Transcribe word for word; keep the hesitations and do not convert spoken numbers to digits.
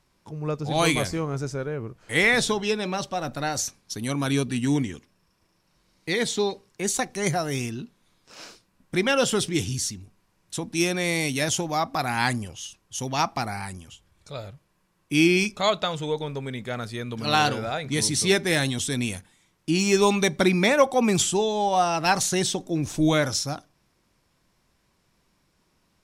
acumular toda esa Oiga, información en ese cerebro. Eso viene más para atrás, señor Mariotti junior Eso, esa queja de él, primero eso es viejísimo. Eso tiene, ya eso va para años. Eso va para años. Claro. Y Carl Towns jugó con Dominicana siendo menor claro, de edad. Incluso. diecisiete años tenía. Y donde primero comenzó a darse eso con fuerza